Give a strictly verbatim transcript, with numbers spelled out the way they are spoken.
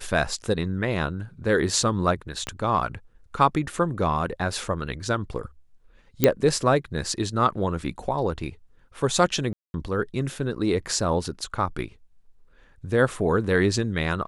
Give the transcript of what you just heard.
manifest that in man there is some likeness to God, copied from God as from an exemplar. Yet this likeness is not one of equality, for such an exemplar infinitely excels its copy. Therefore there is in man